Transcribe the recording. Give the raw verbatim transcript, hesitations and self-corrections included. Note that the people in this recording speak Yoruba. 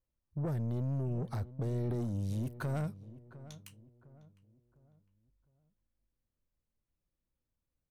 wà nínú àpẹẹrẹ ìyíká.